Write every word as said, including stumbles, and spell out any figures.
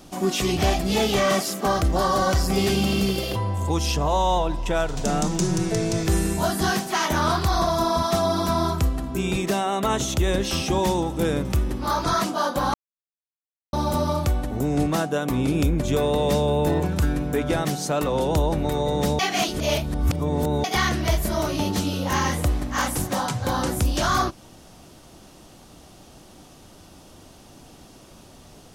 کوچیدنی اسباب بازی خوشحال کردم بزرگترامو دیدم اشک شوق مامان بابا اومدم اینجا بگم سلامو بیته بدم به تو یکی از اسباب بازیام